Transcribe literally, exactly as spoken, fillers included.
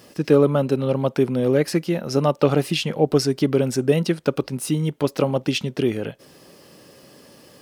елементи ненормативної лексики, занадто графічні описи кіберінцидентів та потенційні посттравматичні тригери.